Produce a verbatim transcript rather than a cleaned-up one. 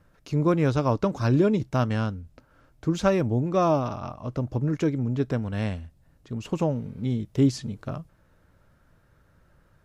김건희 여사가 어떤 관련이 있다면 둘 사이에 뭔가 어떤 법률적인 문제 때문에 지금 소송이 돼 있으니까